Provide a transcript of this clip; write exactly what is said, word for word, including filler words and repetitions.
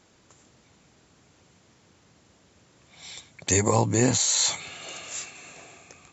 ты балбес